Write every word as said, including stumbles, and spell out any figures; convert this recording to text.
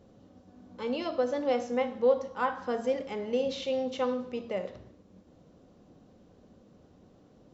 I knew a person who has met both Art Fazil and Lee Shih Shiong Peter.